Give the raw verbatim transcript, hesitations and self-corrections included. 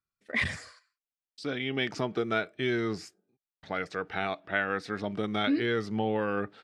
So you make something that is plaster pa- Paris or something that mm-hmm. is more